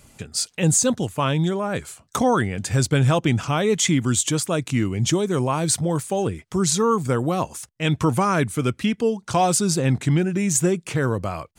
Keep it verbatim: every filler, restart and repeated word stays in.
and simplifying your life. Corient has been helping high achievers just like you enjoy their lives more fully, preserve their wealth, and provide for the people, causes, and communities they care about.